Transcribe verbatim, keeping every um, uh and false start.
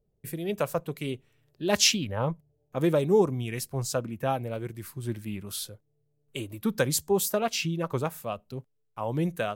riferimento al fatto che la Cina aveva enormi responsabilità nell'aver diffuso il virus. E di tutta risposta la Cina cosa ha fatto? Ha aumentato